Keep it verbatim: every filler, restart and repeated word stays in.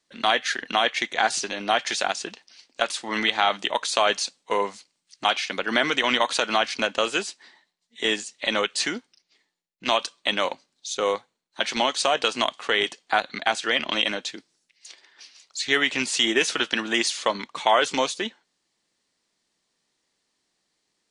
nitri nitric acid and nitrous acid. That's when we have the oxides of nitrogen. But remember, the only oxide of nitrogen that does this is N O two, not N O. So nitrogen monoxide does not create acid rain, only N O two. So here we can see this would have been released from cars mostly.